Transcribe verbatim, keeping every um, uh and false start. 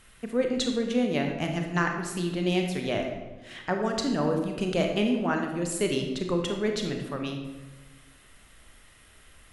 I've written to Virginia and have not received an answer yet. I want to know if you can get anyone of your city to go to Richmond for me.